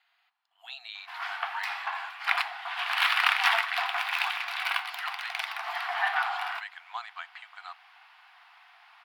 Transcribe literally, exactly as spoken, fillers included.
We need You're making money by puking up.